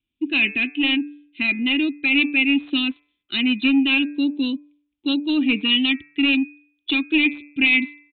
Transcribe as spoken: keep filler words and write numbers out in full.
कार्टांतल्यान habanero peri peri sauce आनी Jindal cocoa cocoa hazelnut cream chocolate spreads